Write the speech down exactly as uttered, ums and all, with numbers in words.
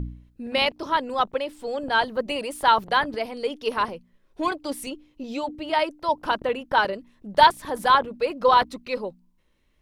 ਮੈਂ ਤੁਹਾਨੂੰ ਆਪਣੇ ਫੋਨ ਨਾਲ ਵਧੇਰੇ ਸਾਵਧਾਨ ਰਹਿਣ ਲਈ ਕਿਹਾ ਹੈ। ਹੁਣ ਤੁਸੀਂ ਯੂ ਪੀ ਆਈ ਧੋਖਾਧੜੀ ਕਾਰਨ ਦਸ ਹਜ਼ਾਰ ਰੁਪਏ ਗੁਆ ਚੁੱਕੇ ਹੋ।